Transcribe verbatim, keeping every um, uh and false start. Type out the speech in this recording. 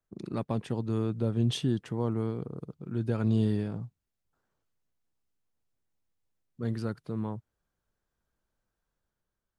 la peinture de Da Vinci, tu vois, le, le dernier. euh, Exactement.